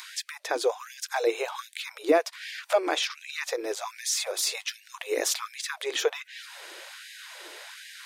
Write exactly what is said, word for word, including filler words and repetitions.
به تظاهرات علیه حاکمیت و مشروعیت نظام سیاسی جمهوری اسلامی تبدیل شده.